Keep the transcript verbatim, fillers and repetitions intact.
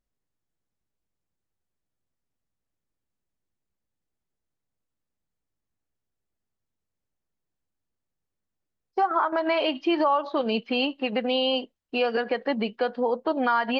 अच्छा हाँ, मैंने एक चीज और सुनी थी, किडनी की अगर कहते हैं दिक्कत हो तो नारियल